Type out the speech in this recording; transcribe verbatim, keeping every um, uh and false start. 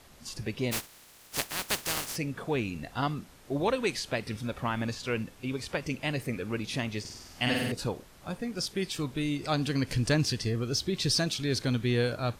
to begin. So at the Dancing Queen, um, what are we expecting from the Prime Minister, and are you expecting anything that really changes anything at all? I think the speech will be, I'm going to condense it here, but the speech essentially is going to be a, a